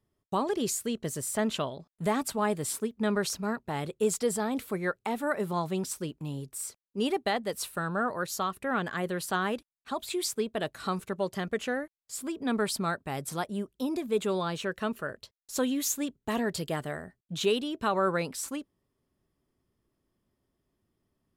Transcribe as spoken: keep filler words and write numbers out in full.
Quality sleep is essential. That's why the Sleep Number Smart Bed is designed for your ever-evolving sleep needs. Need a bed that's firmer or softer on either side? Helps you sleep at a comfortable temperature? Sleep Number Smart Beds let you individualize your comfort, so you sleep better together. J D Power ranks Sleep